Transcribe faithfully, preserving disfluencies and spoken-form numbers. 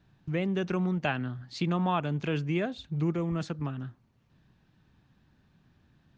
Vent de tramuntana, si no mor en tres dies, dura una setmana.